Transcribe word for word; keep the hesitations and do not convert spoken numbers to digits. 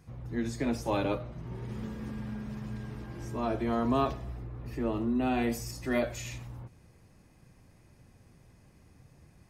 You're just gonna slide up. Slide the arm up. Feel a nice stretch.